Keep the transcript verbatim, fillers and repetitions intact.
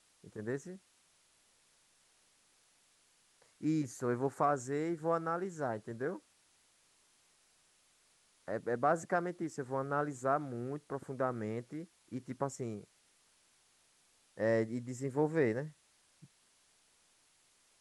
Entendesse? Isso, eu vou fazer e vou analisar, entendeu? É, é basicamente isso. Eu vou analisar muito profundamente e, tipo assim, é, e desenvolver, né?